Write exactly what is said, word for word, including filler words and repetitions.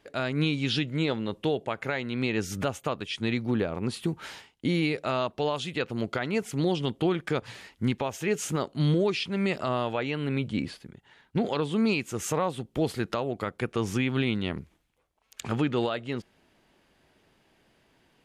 не ежедневно, то, по крайней мере, с достаточной регулярностью. И а, положить этому конец можно только непосредственно мощными а, военными действиями. Ну, разумеется, сразу после того, как это заявление выдало агентство